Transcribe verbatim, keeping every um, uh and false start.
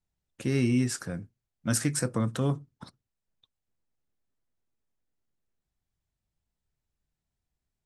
Que isso, cara. Mas o que que você plantou?